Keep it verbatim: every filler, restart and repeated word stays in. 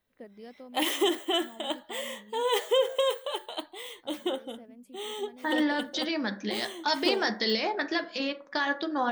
कर दिया तो मैं नॉर्मली कार लूंगी। सेवन सीटर मैंने लग्जरी मत ले, अभी मत ले, मतलब एक कार तो